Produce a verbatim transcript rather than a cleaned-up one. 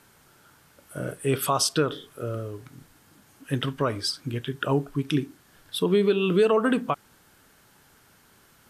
uh, a faster uh, enterprise, get it out quickly. So we will, we are already part.